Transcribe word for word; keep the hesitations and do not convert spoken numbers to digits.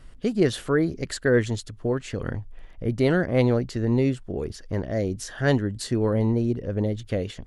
He gives free excursions to poor children, a dinner annually to the newsboys, and aids hundreds who are in need of an education.